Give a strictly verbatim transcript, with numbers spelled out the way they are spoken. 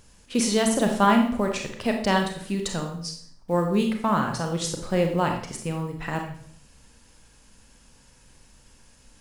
She suggested a fine portrait kept down to a few tones, or a weak vase on which the play of light is the only pattern.